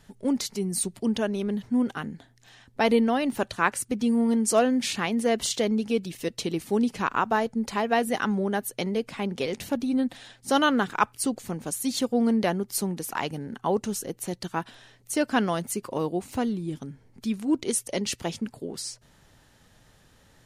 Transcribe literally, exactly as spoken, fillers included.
und den Subunternehmen nun an. Bei den neuen Vertragsbedingungen sollen Scheinselbstständige, die für Telefonica arbeiten, teilweise am Monatsende kein Geld verdienen, sondern nach Abzug von Versicherungen, der Nutzung des eigenen Autos et cetera ca. neunzig Euro verlieren. Die Wut ist entsprechend groß.